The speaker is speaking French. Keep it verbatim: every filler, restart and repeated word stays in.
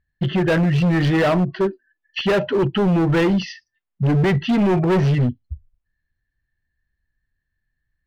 dans l'usine géante Fiat Automobiles de Betim au Brésil.